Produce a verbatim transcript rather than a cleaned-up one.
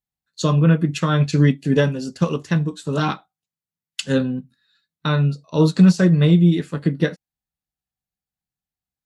So I'm going to be trying to read through them. There's a total of ten books for that. Um, and I was going to say maybe if I could get